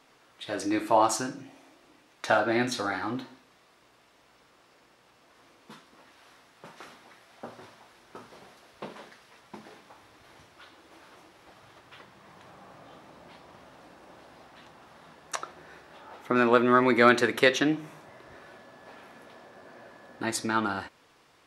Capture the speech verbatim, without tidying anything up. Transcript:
which has a new faucet, tub and surround. From the living room we go into the kitchen. Nice amount of